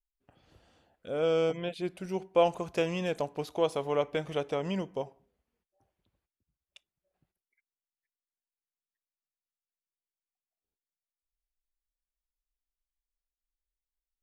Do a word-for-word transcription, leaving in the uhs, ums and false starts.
Euh, mais j'ai toujours pas encore terminé. T'en penses quoi? Ça vaut la peine que je la termine ou pas?